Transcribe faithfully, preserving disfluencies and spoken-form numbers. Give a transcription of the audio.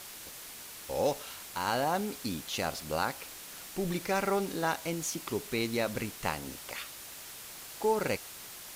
O Adam y Charles Black publicaron la Enciclopedia Británica. Correcto.